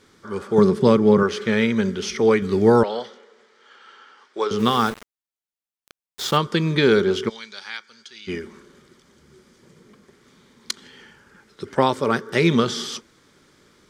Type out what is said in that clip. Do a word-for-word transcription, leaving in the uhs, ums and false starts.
before the floodwaters came and destroyed the world was not something good is going to happen to you. The prophet Amos